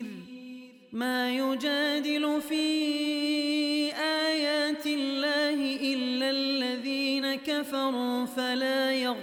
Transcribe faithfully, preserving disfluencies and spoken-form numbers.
ما يجادل في آيات الله إلا الذين كفروا فلا يغفرون